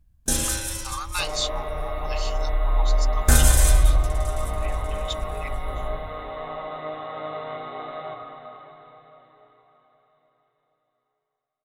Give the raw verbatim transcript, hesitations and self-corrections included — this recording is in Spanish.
La banda es protegida por los Estados Unidos de los pendejos.